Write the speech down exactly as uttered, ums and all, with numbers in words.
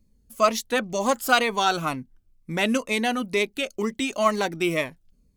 ਫਰਸ਼ 'ਤੇ ਬਹੁਤ ਸਾਰੇ ਵਾਲ ਹਨ। ਮੈਨੂੰ ਇਹਨਾਂ ਨੂੰ ਦੇਖ ਕੇ ਉਲਟੀ ਆਉਣ ਲੱਗਦੀ ਹੈ।